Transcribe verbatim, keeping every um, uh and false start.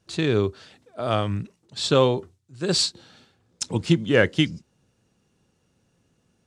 too. Um, so this, well, keep yeah, keep.